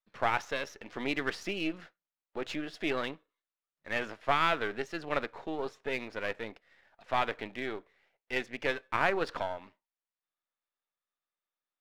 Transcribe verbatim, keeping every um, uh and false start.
process and for me to receive what she was feeling. And as a father, this is one of the coolest things that I think a father can do, is because I was calm.